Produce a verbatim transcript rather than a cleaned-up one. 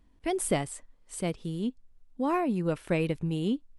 "Princess," said he, "why are you afraid of me?